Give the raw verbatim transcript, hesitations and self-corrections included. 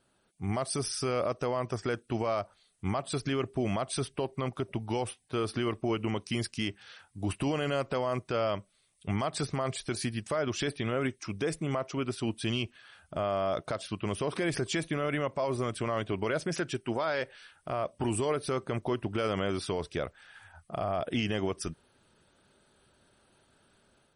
матч с Аталанта след това, матч с Ливърпул, матч с Тотнъм като гост, с Ливърпул е домакински, гостуване на Аталанта, матч с Манчестър Сити. Това е до шести ноември. Чудесни матчове да се оцени а, качеството на Солскияр и след шести ноември има пауза за националните отбори. Аз мисля, че това е а, прозореца, към който гледаме за Солскияр а, и неговата съд.